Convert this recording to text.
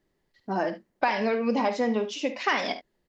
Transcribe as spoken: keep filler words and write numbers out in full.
呃，办一个入台证就去看一眼。